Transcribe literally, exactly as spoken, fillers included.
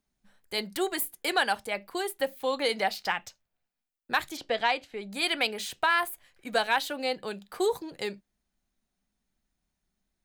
Denn du bist immer noch der coolste Vogel in der Stadt. Mach dich bereit für jede Menge Spaß, Überraschungen und Kuchen im